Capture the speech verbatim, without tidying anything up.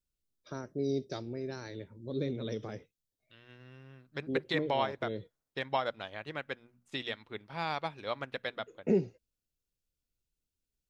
ภาคนี้จำไม่ได้เลยครับว่าเล่นอะไรไปอืมเป็นเป็นเกมนึกไม่บอยแบบออกเลย เกมบอยแบบไหนฮะที่มันเป็นสี่เหลี่ยมผืนผ้าป่ะหรือว่ามันจะเป็นแบบเหมือน